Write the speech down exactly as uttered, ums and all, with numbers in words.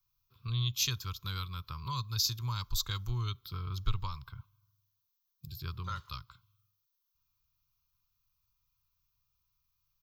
ну не четверть, наверное, там, ну одна седьмая пускай будет э, Сбербанка. Я думаю, так. так.